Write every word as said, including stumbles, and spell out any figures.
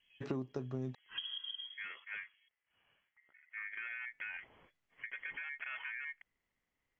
pregunta el bonito.